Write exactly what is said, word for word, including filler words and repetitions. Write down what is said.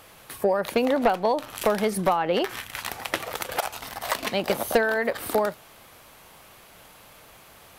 four finger bubble for his body. Make a third four